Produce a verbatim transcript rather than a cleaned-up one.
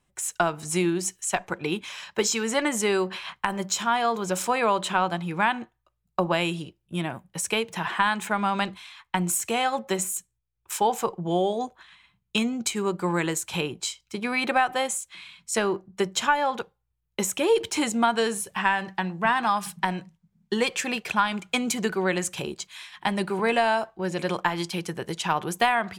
of zoos separately, but she was in a zoo and the child was a four-year-old child and he ran away. He, you know, escaped her hand for a moment and scaled this four-foot wall into a gorilla's cage. Did you read about this? So the child escaped his mother's hand and ran off and literally climbed into the gorilla's cage. And the gorilla was a little agitated that the child was there, and